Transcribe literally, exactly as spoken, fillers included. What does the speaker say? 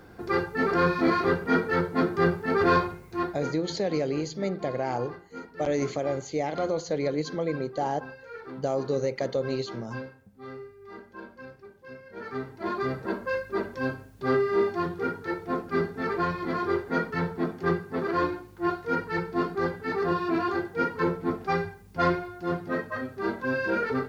Es diu serialisme integral per a diferenciar-la del serialisme limitat del dodecatonisme.